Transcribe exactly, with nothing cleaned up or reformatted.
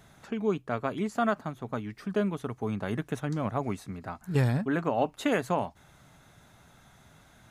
틀고 있다가 일산화탄소가 유출된 것으로 보인다. 이렇게 설명을 하고 있습니다. 예. 원래 그 업체에서